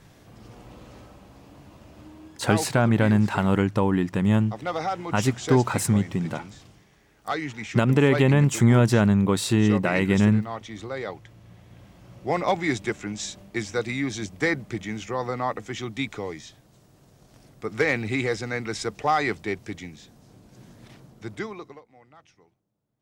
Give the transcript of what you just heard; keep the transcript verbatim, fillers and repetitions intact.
절실함이라는 단어를 떠올릴 때면 아직도 가슴이 뛴다. 남들에게는 중요하지 않은 것이 나에게는 One obvious difference is that he uses dead pigeons rather than artificial decoys. But then he has an endless supply of dead pigeons. The do look a lot more natural.